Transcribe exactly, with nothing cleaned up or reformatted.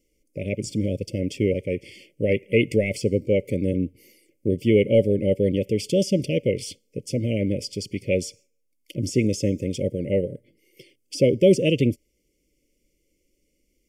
That happens to me all the time too. Like I write eight drafts of a book and then review it over and over, and yet there's still some typos that somehow I miss just because I'm seeing the same things over and over. So those editing